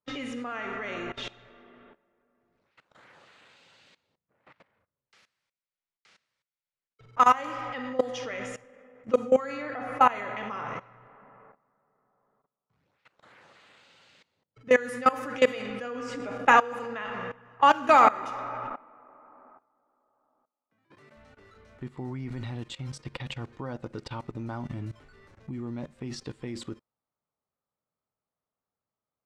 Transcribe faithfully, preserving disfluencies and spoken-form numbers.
is my rage. I am Moltres, the warrior of fire am I. There is no forgiving those who befoul the mountain. On guard! Before we even had a chance to catch our breath at the top of the mountain, we were met face to face with